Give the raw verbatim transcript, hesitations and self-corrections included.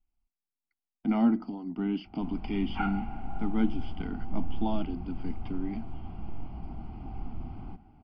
An article in British publication The Register applauded the victory.